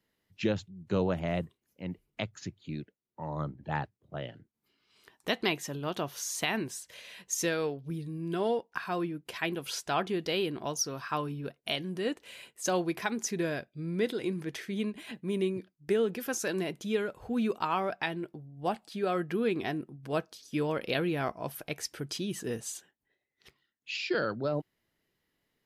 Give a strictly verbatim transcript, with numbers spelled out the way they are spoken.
just go ahead and execute on that plan. That makes a lot of sense. So we know how you kind of start your day and also how you end it. So we come to the middle in between, meaning, Bill, give us an idea who you are and what you are doing and what your area of expertise is. Sure. Well,